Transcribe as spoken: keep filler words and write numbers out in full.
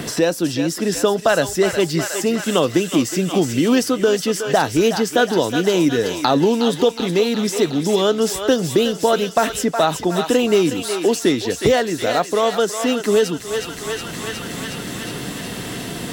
Processo de inscrição para cerca de cento e noventa e cinco mil estudantes da rede estadual mineira. Alunos do primeiro e segundo anos também podem participar como treineiros, ou seja, realizar a prova sem que o resultado...